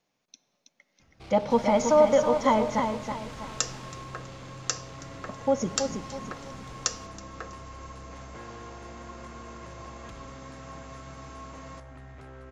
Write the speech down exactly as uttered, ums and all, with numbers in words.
Der Professor beurteilte positiv.